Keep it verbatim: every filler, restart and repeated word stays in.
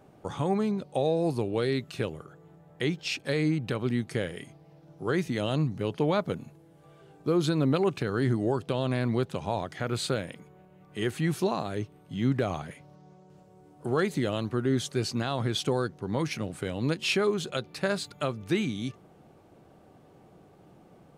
For homing all the way killer, H A W K, Raytheon built the weapon. Those in the military who worked on and with the Hawk had a saying, "If you fly, you die." Raytheon produced this now historic promotional film that shows a test of the